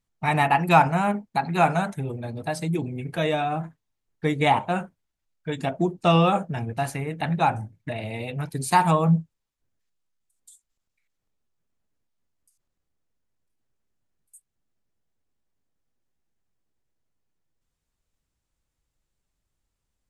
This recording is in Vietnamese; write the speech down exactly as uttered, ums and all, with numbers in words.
Hay là đánh gần á, đánh gần á thường là người ta sẽ dùng những cây ờ, cây gạt á, cây gạt booster á, là người ta sẽ đánh gần để nó chính xác hơn.